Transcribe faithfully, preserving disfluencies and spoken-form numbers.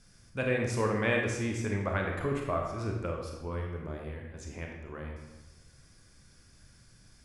That ain't the sort of man to see sitting behind a coach box, is it though? Said William in my ear as he handled the reins.